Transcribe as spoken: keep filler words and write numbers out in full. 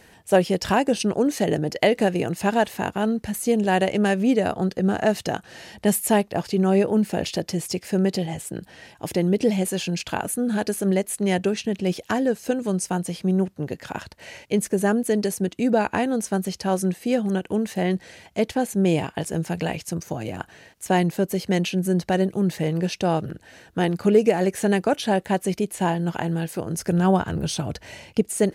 Solche tragischen Unfälle mit L K W und Fahrradfahrern passieren leider immer wieder und immer öfter. Das zeigt auch die neue Unfallstatistik für Mittelhessen. Auf den mittelhessischen Straßen hat es im letzten Jahr durchschnittlich alle fünfundzwanzig Minuten gekracht. Insgesamt sind es mit über einundzwanzigtausendvierhundert Unfällen etwas mehr als im Vergleich zum Vorjahr. zweiundvierzig Menschen sind bei den Unfällen gestorben. Mein Kollege Alexander Gottschalk hat sich die Zahlen noch einmal für uns genauer angeschaut. Gibt es denn